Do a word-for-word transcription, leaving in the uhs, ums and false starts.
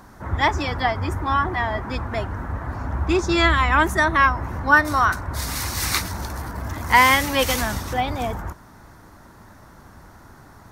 Last year like this one uh, did big. This year I also have one more, and we're gonna plant it.